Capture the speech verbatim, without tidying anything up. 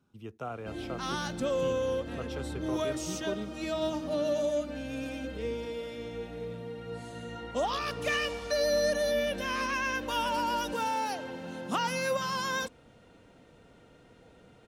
di vietare a ChatGPT l'accesso ai propri articoli.